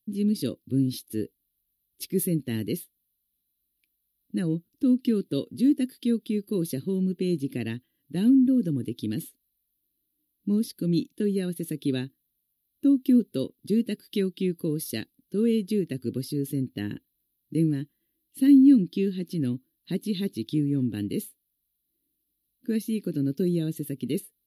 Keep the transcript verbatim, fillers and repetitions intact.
事務所分室、地区センターです。なお、東京都住宅供給公社ホームページからダウンロードもできます。申し込み問い合わせ先は、東京都住宅供給公社都営住宅募集センター、電話 さんよんきゅうはち はちはちきゅうよん 番です。詳しいことの問い合わせ先です。